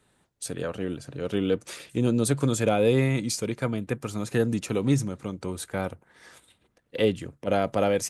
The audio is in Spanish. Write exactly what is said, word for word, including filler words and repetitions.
Sería horrible, sería horrible. Y no, no se conocerá de históricamente personas que hayan dicho lo mismo, de pronto buscar ello, para, para ver